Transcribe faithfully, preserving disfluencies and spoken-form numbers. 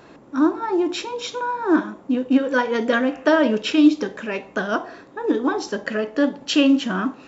ah you change lah you you like a director you change the character once once the character change ah